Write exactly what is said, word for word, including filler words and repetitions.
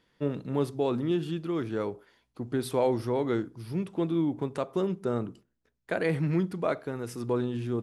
um- umas bolinhas de hidrogel que o pessoal joga junto quando, quando tá plantando. Cara, é muito bacana essas bolinhas de